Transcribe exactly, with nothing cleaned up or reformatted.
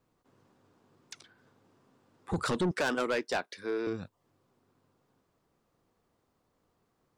พวกเขาต้องการอะไรจากเธอ